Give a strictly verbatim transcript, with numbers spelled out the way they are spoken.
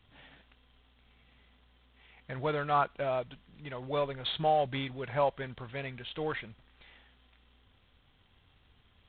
and whether or not uh, you know, welding a small bead would help in preventing distortion.